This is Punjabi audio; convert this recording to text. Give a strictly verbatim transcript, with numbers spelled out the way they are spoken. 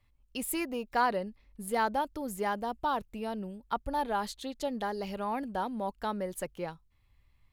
ਇਸੇ ਦੇ ਕਾਰਨ ਜ਼ਿਆਦਾ ਤੋਂ ਜ਼ਿਆਦਾ ਭਾਰਤੀਆਂ ਨੂੰ ਆਪਣਾ ਰਾਸ਼ਟਰੀ ਝੰਡਾ ਲਹਿਰਾਉਣ ਦਾ ਮੌਕਾ ਮਿਲ ਸਕਿਆ।